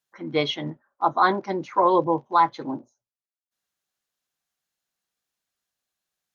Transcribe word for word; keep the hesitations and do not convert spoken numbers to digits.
condition of uncontrollable flatulence.